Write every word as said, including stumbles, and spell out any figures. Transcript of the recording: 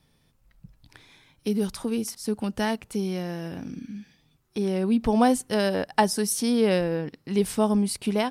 et de retrouver ce contact. Et, euh, et euh, oui, pour moi, euh, associer euh, l'effort musculaire